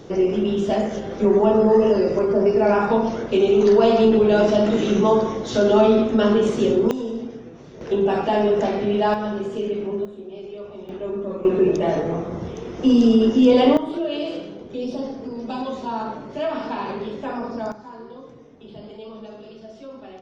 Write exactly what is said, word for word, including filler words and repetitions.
de divisas, y un buen número de puestos de trabajo en el Uruguay vinculados al turismo. Son hoy más de cien mil, impactando esta actividad más de siete puntos y medio en el Producto Bruto Interno. Y, y el anuncio es que esas, vamos a trabajar, y estamos trabajando, y ya tenemos la autorización para